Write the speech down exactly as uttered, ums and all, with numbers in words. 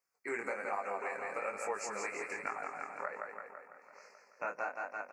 it would have been an auto win, but unfortunately it did not. Right, right, right, right. That, that, that, that.